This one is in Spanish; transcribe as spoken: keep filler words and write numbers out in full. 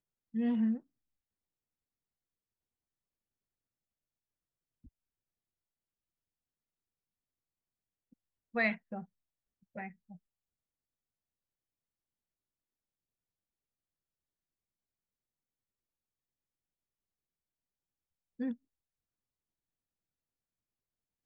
Ujú. Puesto, puesto. Mm.